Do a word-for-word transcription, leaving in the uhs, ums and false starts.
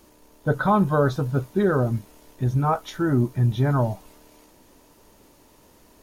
The converse of the theorem is not true in general.